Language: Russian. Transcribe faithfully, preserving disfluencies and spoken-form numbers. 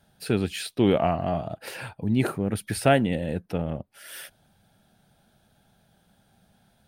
зачастую, а у них расписание это